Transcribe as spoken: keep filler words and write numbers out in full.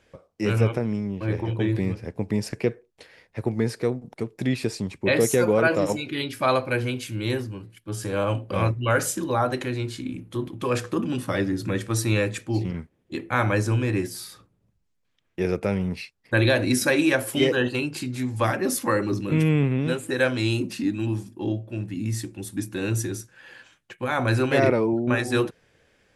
Aham, Exatamente, uma é recompensa. recompensa. Recompensa que é, recompensa que é o, que é o triste, assim, tipo, eu tô aqui Essa agora e frasezinha tal. que a gente fala pra gente mesmo, tipo assim, é uma, é uma Ah, maior cilada que a gente. Todo, to- acho que todo mundo faz isso, mas tipo assim, é tipo, sim, ah, mas eu mereço. exatamente. Tá ligado? Isso aí E afunda a é. gente de várias formas, mano. Tipo, Uhum, financeiramente, no, ou com vício, com substâncias. Tipo, ah, mas eu mereço. cara, Mas eu. o.